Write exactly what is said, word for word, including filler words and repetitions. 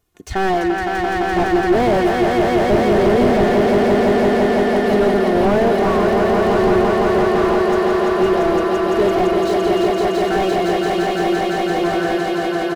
The time that we live, you know, the more you know, good and